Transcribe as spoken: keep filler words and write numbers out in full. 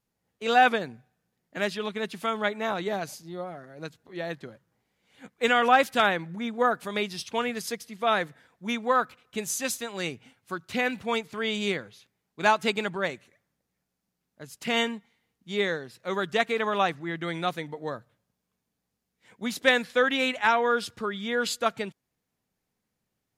eleven. And as you're looking at your phone right now, yes, you are. Let's yeah, add to it. In our lifetime, we work from ages twenty to sixty-five. We work consistently for ten point three years without taking a break. That's ten years. Over a decade of our life, we are doing nothing but work. We spend thirty-eight hours per year stuck in